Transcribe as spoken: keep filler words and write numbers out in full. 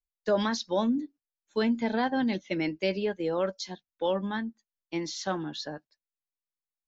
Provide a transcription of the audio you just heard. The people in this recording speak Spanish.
Thomas Bond fue enterrado en el cementerio de Orchard Portman en Somerset.